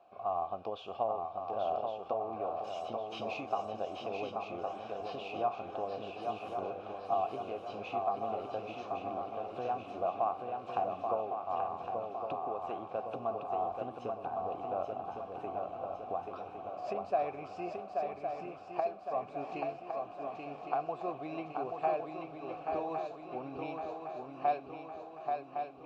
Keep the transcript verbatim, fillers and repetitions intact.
啊、呃，很多时候很多时候都有情情绪方面的一些问题，是需要很多人的支持，啊、呃，一些情绪方面的一个去处理，这样子的话才能够啊、呃、度过这一个这么啊这么艰难的一个这个关卡。Since I received since I received help from Suchi, I'm also willing to help those who need help help help.